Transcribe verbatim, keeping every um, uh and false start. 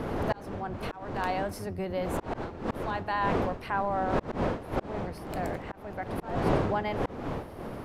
one thousand one power diodes. These are good as um, flyback or power or halfway rectifiers. One end